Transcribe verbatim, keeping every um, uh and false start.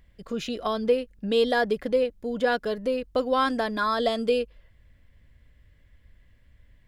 खुशी औंदे मेला दिखदे पूजा करदे भगवान दा नांऽ लैंदे।